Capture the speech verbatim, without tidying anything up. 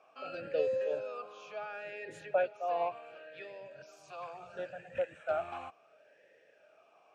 Maganda po. Despite uh, problema ng bansa,